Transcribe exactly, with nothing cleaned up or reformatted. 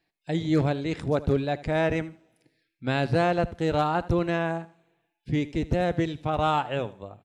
أيها الإخوة الأكارم، ما زالت قراءتنا في كتاب الفرائض